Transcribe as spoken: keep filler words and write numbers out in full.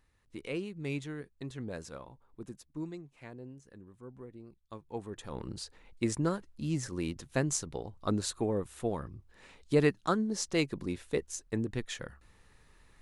The A major intermezzo, with its booming cannons and reverberating of overtones, is not easily defensible on the score of form, yet it unmistakably fits in the picture.